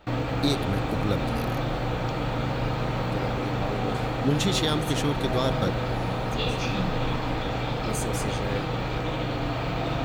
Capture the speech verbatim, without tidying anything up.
एक में उपलब्ध है। मुंशी श्याम किशोर के द्वार पर